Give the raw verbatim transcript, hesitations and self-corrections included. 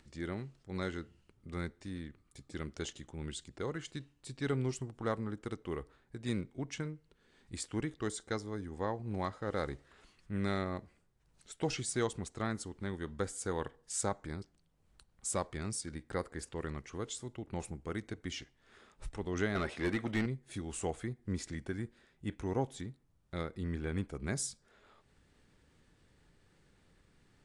цитирам, понеже да не ти цитирам тежки икономически теории, ще цитирам научно-популярна литература. Един учен, историк, той се казва Ювал Ноа Харари. На сто шейсет и осма страница от неговия бестселър Sapiens, Sapiens или Кратка история на човечеството относно парите пише: в продължение на хиляди години философи, мислители и пророци а, и миленита днес